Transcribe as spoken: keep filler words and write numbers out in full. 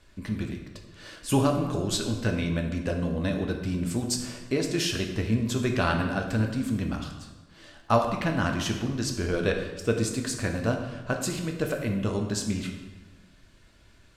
bewegt. So haben große Unternehmen wie Danone oder Dean Foods erste Schritte hin zu veganen Alternativen gemacht. Auch die kanadische Bundesbehörde Statistics Canada hat sich mit der Veränderung des Milch